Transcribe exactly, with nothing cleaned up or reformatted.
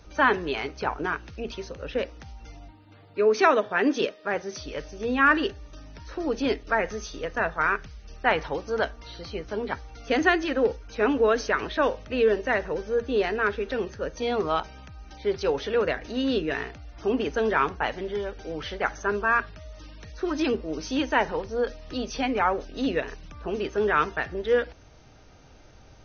暂免缴纳预提所得税，有效的缓解外资企业资金压力，促进外资企业在华再投资的持续增长。前三季度全国享受利润再投资递延纳税政策金额是九十六点一亿元，同比增长百分之五十点三八，促进股息再投资一千点五亿元，同比增长百分之